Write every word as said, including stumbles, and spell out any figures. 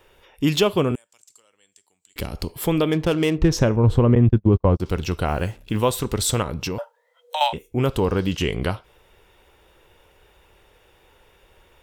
Il gioco non è particolarmente complicato, fondamentalmente servono solamente due cose per giocare, il vostro personaggio e una torre di Jenga.